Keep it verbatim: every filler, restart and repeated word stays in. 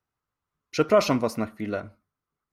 "Przepraszam was na chwilę."